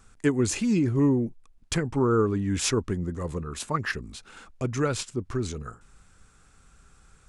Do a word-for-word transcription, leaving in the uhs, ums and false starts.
It was he who, temporarily usurping the governor's functions, addressed the prisoner.